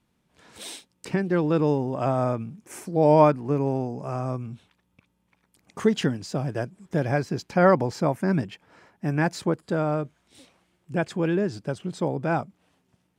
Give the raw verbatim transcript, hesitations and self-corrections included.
tender little um, flawed little um, creature inside that that has this terrible self-image, and that's what uh, that's what it is. That's what it's all about.